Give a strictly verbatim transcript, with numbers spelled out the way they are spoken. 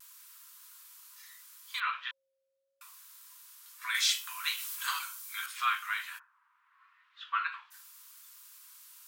You're not just flesh body. No, you're far greater. It's wonderful.